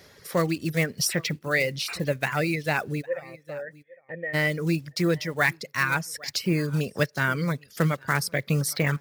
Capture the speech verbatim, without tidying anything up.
before we even start to bridge to the value that we would offer. And then we do a direct ask to meet with them, like from a prospecting standpoint.